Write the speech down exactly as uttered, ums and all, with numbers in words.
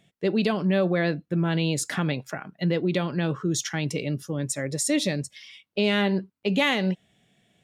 that we don't know where the money is coming from and that we don't know who's trying to influence our decisions. And again,